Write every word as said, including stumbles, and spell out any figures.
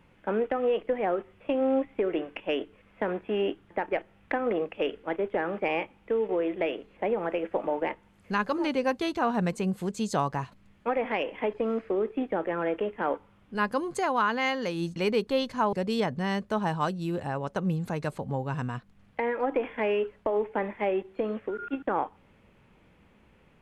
咁當然亦都係有青少年期，甚至踏入更年期或者長者都會嚟使用我哋嘅服務嘅。嗱，咁你哋嘅機構係咪政府資助㗎？我哋係係政府資助嘅，我哋機構。嗱，咁即係話咧，嚟你哋機構嗰啲人咧，都係可以誒獲得免費嘅服務㗎，係嘛？誒，我哋係部分係政府資助。